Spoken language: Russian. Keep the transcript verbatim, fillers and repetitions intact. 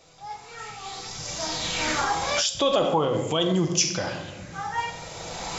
что такое вонючка?